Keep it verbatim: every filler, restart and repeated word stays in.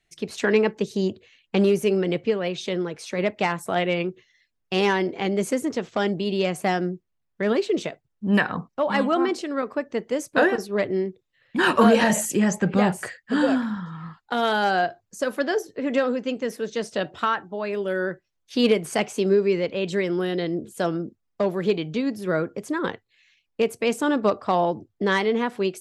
keeps turning up the heat and using manipulation, like straight up gaslighting. And, and this isn't a fun B D S M relationship. No. Oh, I will mention real quick that this book oh, yeah. was written. Oh, uh, yes. Yes. The book. Yes, the book. uh, so for those who don't, who think this was just a pot boiler, heated, sexy movie that Adrian Lynn and some overheated dudes wrote, it's not. It's based on a book called Nine and a Half Weeks